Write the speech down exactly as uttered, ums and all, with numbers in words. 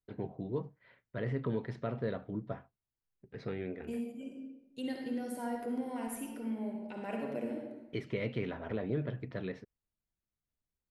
con jugo, parece como que es parte de la pulpa. Eso a mí me encanta. Eh, y no, y no sabe como así, como amargo, perdón. Es que hay que lavarla bien para quitarle eso.